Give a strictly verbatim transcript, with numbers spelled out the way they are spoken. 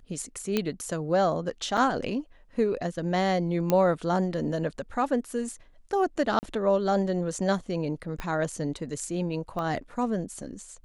He succeeded so well that Charlie, who as a man knew more of London than of the provinces, thought that after all London was nothing in comparison to the seeming quiet provinces.